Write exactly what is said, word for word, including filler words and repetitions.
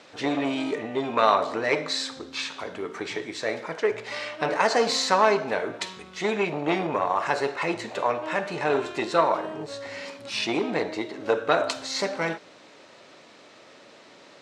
Julie Newmar's legs, which I do appreciate you saying, Patrick. And as a side note, Julie Newmar has a patent on pantyhose designs. She invented the butt separator.